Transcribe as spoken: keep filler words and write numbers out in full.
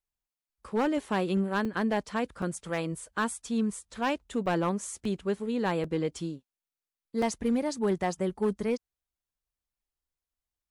Qualifying run under tight constraints as teams tried to balance speed with reliability. Las primeras vueltas del Q tres